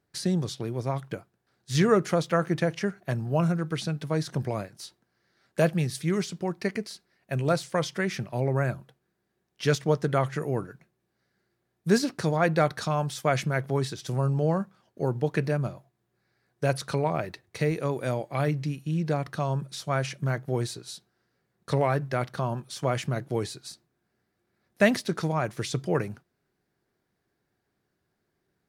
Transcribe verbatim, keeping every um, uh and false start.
seamlessly with Okta. Zero trust architecture and one hundred percent device compliance. That means fewer support tickets and less frustration all around. Just what the doctor ordered. Visit Kolide.com slash MacVoices to learn more or book a demo. That's Kolide, K O L I D E dot com slash MacVoices. Kolide.com slash MacVoices. Thanks to Kolide for supporting